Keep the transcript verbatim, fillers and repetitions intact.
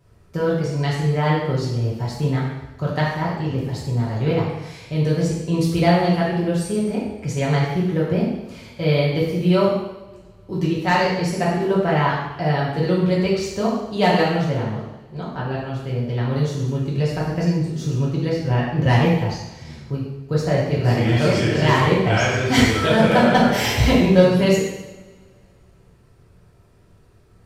Todo lo que es Ignacio Vidal pues le fascina Cortázar y le fascina Rayuela. Entonces, inspirado en el capítulo siete, que se llama El Cíclope, eh, decidió utilizar ese capítulo para eh, tener un pretexto y hablarnos del amor, ¿no? Hablarnos de, del amor en sus múltiples facetas y en sus múltiples ra rarezas. Uy, cuesta decir rarezas, sí, sí, sí, rarezas. Sí, sí, sí. Entonces,